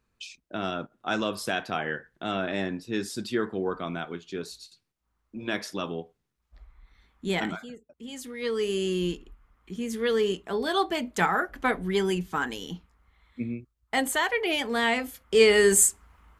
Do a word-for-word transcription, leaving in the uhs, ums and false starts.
Uh, I love satire, uh, and his satirical work on that was just next level. Yeah, I'm, he's he's really he's really a little bit dark, but really funny. Mhm. And Saturday Night Live is